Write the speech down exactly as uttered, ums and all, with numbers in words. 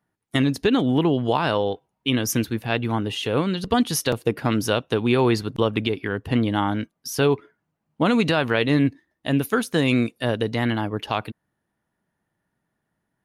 And it's been a little while, you know, since we've had you on the show, and there's a bunch of stuff that comes up that we always would love to get your opinion on. So why don't we dive right in? And the first thing uh, that Dan and I were talking